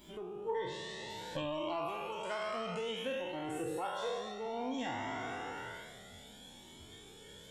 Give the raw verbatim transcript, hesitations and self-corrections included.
Avem contractul de depă care se face în România.